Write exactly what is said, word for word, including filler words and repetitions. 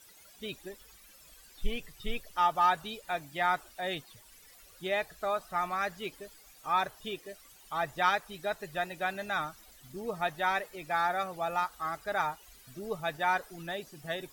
तिक ठीक ठीक आबादी अज्ञात अछि, किएक तऽ सामाजिक, आर्थिक आ जातिगत जनगणना दू हजार एगारह वला आँकड़ा दू हजार उन्नैस धरि